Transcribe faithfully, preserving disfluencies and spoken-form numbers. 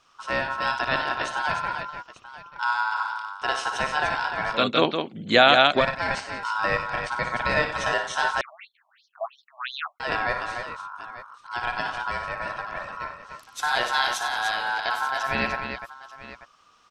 Tanto ya